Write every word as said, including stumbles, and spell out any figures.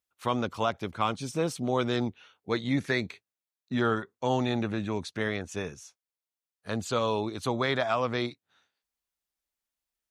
from the collective consciousness more than what you think your own individual experience is. And so it's a way to elevate